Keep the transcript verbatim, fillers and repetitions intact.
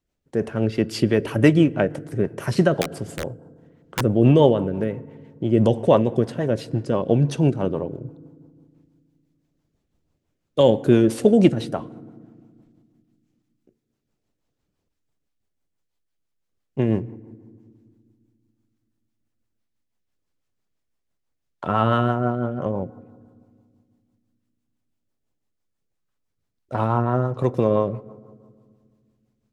그때 당시에 집에 다대기, 아니, 그 다시다가 없었어. 그래서 못 넣어봤는데 이게 넣고 안 넣고의 차이가 진짜 엄청 다르더라고. 어, 그 소고기 다시다. 음. 아, 어. 아, 그렇구나.